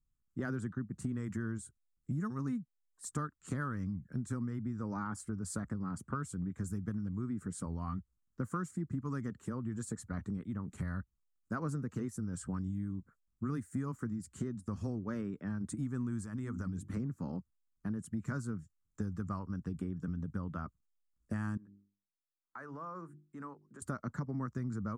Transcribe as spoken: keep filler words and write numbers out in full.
yeah, there's a group of teenagers. You don't really start caring until maybe the last or the second last person because they've been in the movie for so long. The first few people that get killed, you're just expecting it. You don't care. That wasn't the case in this one. You really feel for these kids the whole way, and to even lose any of them is painful. And it's because of the development they gave them in the build-up. And I love, you know, just a, a couple more things about